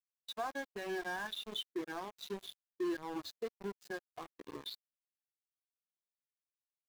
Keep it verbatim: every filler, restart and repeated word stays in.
Twadde generaasje spiraaltsjes wie hân in stik lytser as de earste.